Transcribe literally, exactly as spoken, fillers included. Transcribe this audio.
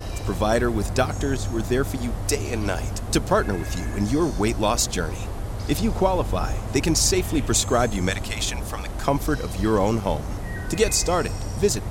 Provider with doctors who are there for you day and night to partner with you in your weight loss journey. If you qualify, they can safely prescribe you medication from the comfort of your own home. To get started, visit